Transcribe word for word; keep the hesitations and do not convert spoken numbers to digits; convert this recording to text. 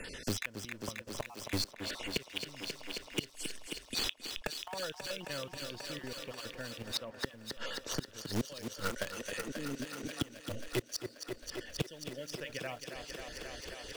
is going to be one of the as far as they know, the serial killer turning himself in lawyer. It's, it's, it's, it's only once they get out.